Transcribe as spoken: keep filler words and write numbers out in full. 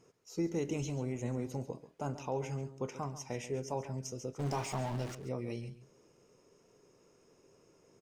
虽被定性为人为纵火，但逃生不畅才是造成此次重大伤亡的主要原因。